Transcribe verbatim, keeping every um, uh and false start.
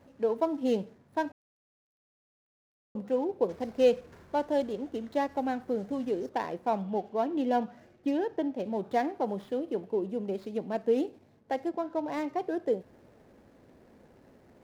Đỗ Văn Hiền, Phan cùng trú quận Thanh Khê. Vào thời điểm kiểm tra, công an phường thu giữ tại phòng một gói ni lông chứa tinh thể màu trắng và một số dụng cụ dùng để sử dụng ma túy. Tại cơ quan công an, các đối tượng